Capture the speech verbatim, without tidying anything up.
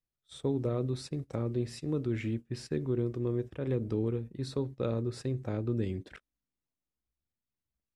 Soldado sentado em cima do jipe segurando uma metralhadora e soldado sentado dentro.